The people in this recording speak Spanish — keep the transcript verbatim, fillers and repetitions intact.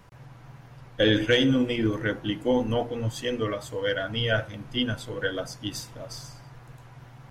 El Reino Unido replicó no conociendo la soberanía argentina sobre las islas.